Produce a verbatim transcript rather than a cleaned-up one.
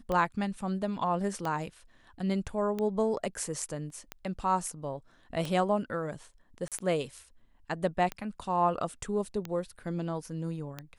Blackman found them all his life, an intolerable existence, impossible, a hell on earth, the slave, at the beck and call of two of the worst criminals in New York.